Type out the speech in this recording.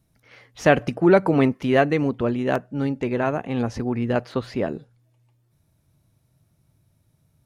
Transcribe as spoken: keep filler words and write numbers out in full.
Se articula como entidad de mutualidad no integrada en la Seguridad Social.